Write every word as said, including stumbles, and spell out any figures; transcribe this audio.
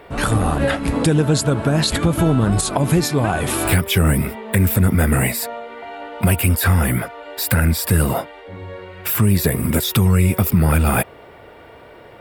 Khan delivers the best performance of his life. Capturing infinite memories. Making time stand still. Freezing the story of my life.